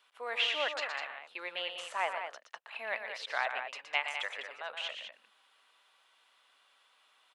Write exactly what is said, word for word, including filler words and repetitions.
For a short time, he remained silent, apparently striving to master his emotion.